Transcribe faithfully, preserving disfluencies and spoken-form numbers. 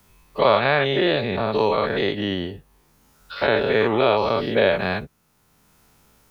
ก่อนหน้านี้ก็ยังเห็นทำตัวปกติดีใครจะไปรู้เล่าว่าคิดแบบนั้น